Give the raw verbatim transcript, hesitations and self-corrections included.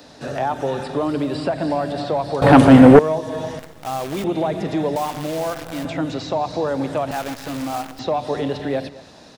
At Apple, it's grown to be the second largest software company in the world. Uh, we would like to do a lot more in terms of software, and we thought having some uh, software industry experts